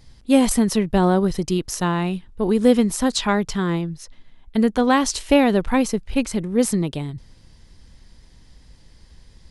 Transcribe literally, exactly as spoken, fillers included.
"Yes," answered Bella with a deep sigh, "but we live in such hard times, and at the last fair the price of pigs had risen again."